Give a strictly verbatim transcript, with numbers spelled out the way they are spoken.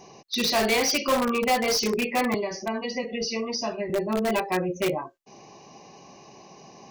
Sus aldeas y comunidades se ubican en las grandes depresiones alrededor de la cabecera.